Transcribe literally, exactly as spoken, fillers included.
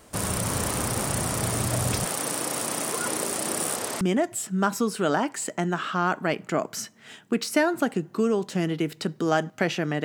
Minutes, muscles relax and the heart rate drops, which sounds like a good alternative to blood pressure medication.